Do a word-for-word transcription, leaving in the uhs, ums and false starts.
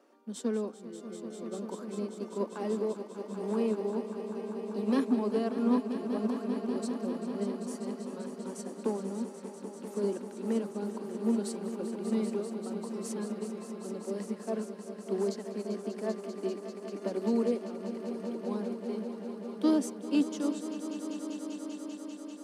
no solo el banco genético, algo nuevo y más moderno que el banco genético estadounidense, más, más a tono, y fue de los primeros bancos del mundo, si no fue el primero, banco de sangre, donde podés dejar tu huella genética que, te, que perdure hasta tu muerte, todos hechos